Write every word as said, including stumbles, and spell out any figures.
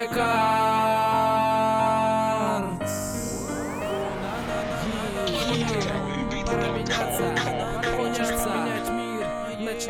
Хочется менять мир.